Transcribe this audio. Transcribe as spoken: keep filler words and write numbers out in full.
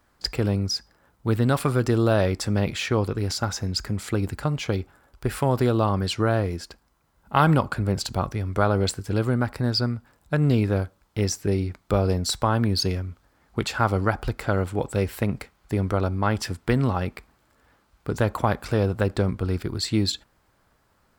killings, with enough of a delay to make sure that the assassins can flee the country before the alarm is raised. I'm not convinced about the umbrella as the delivery mechanism, and neither is the Berlin Spy Museum, which have a replica of what they think the umbrella might have been like, but they're quite clear that they don't believe it was used.